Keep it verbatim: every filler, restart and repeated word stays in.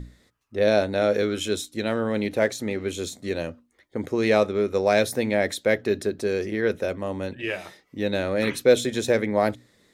Yeah, no, it was just, you know, I remember when you texted me, it was just, you know, completely out of the, the last thing I expected to, to hear at that moment, Yeah. you know, and especially just having watched